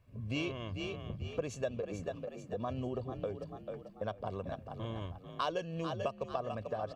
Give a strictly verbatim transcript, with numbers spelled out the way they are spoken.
Det, det president bereikt. De man nodig om uit in het parlement. Alle nieuwbakken parlementariërs